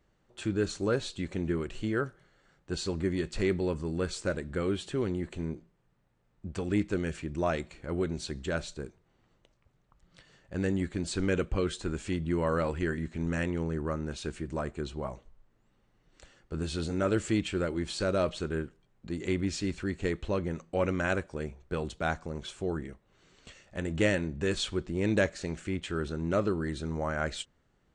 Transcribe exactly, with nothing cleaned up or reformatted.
to this list, you can do it here. This will give you a table of the list that it goes to, and you can delete them if you'd like. I wouldn't suggest it. And then you can submit a post to the feed U R L here. You can manually run this if you'd like as well. But this is another feature that we've set up so that it, the A B C three K plugin automatically builds backlinks for you. And again, this with the indexing feature is another reason why I